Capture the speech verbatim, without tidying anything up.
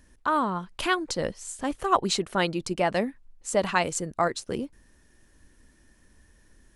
"Ah, Countess, I thought we should find you together," said Hyacinth archly.